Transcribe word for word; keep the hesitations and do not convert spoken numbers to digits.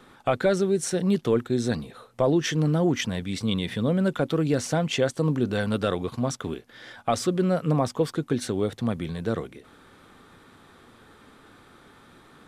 Оказывается, не только из-за них. Получено научное объяснение феномена, который я сам часто наблюдаю на дорогах Москвы, особенно на Московской кольцевой автомобильной дороге.